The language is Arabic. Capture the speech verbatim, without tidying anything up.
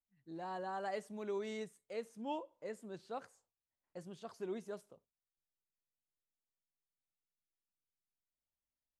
لا لا لا، اسمه لويس، اسمه اسم الشخص، اسم الشخص لويس يا اسطى.